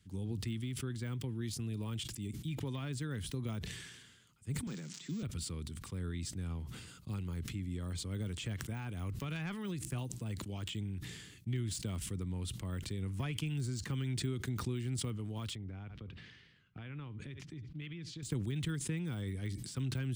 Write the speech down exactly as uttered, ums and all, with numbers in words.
Global T V, for example, recently launched The Equalizer. I've still got, I think I might have two episodes of Clarice now on my P V R, so I got to check that out. But I haven't really felt like watching new stuff for the most part. You know, Vikings is coming to a conclusion, so I've been watching that. But I don't know. It, it, maybe it's just a winter thing. I, I sometimes